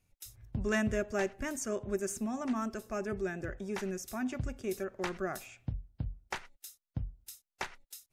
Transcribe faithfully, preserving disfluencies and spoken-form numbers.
Blend the applied pencil with a small amount of powder blender using a sponge applicator or brush.